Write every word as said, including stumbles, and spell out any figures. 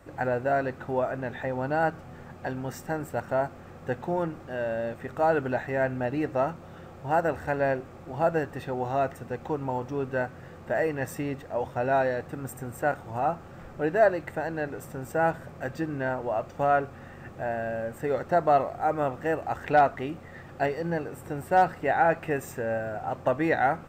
على ذلك هو أن الحيوانات المستنسخة تكون في غالب الأحيان مريضة، وهذا الخلل وهذا التشوهات ستكون موجودة في أي نسيج أو خلايا يتم استنساخها. ولذلك فإن الاستنساخ أجنة وأطفال سيعتبر أمر غير أخلاقي، أي أن الاستنساخ يعاكس الطبيعة